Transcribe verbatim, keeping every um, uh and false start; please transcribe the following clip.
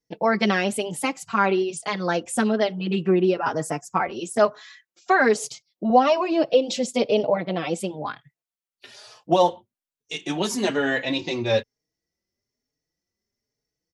organizing sex parties and like some of the nitty gritty about the sex parties. So first, why were you interested in organizing one? Well, it, it wasn't ever anything that